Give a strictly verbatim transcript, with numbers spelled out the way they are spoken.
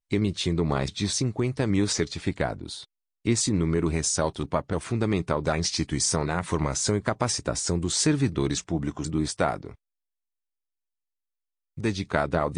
emitindo mais de cinquenta mil certificados. Esse número ressalta o papel fundamental da instituição na formação e capacitação dos servidores públicos do Estado. Dedicada ao